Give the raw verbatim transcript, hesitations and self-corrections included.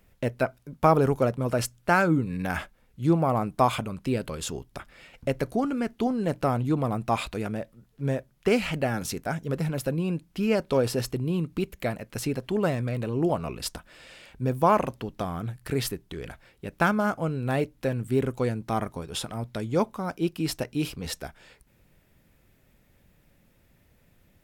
että Paavali rukoilee, että me oltaisiin täynnä Jumalan tahdon tietoisuutta. Että kun me tunnetaan Jumalan tahto ja me, me tehdään sitä, ja me tehdään sitä niin tietoisesti, niin pitkään, että siitä tulee meille luonnollista, me vartutaan kristittyinä. Ja tämä on näiden virkojen tarkoitus, on auttaa joka ikistä ihmistä